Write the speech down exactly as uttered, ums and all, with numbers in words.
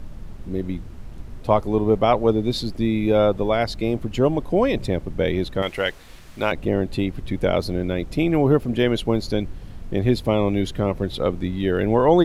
maybe talk a little bit about whether this is the uh, the last game for Gerald McCoy in Tampa Bay. His contract not guaranteed for two thousand nineteen. And we'll hear from Jameis Winston in his final news conference of the year. And we're only